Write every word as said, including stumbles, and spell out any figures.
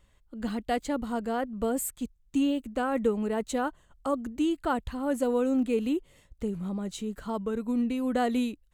घाटाच्या भागात बस कित्येकदा डोंगराच्या अगदी काठाजवळून गेली तेव्हा माझी घाबरगुंडी उडाली.